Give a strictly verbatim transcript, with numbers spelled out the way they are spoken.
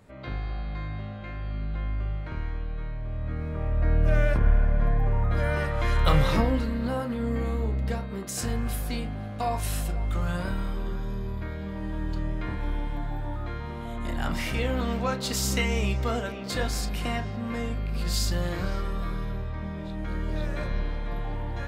I'm holding on your rope, got me ten feet off the ground, and I'm hearing what you say, but I just can't make a sound.